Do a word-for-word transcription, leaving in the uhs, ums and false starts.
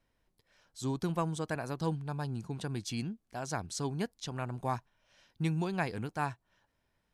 Dù thương vong do tai nạn giao thông năm hai nghìn không trăm mười chín đã giảm sâu nhất trong năm năm qua, nhưng mỗi ngày ở nước ta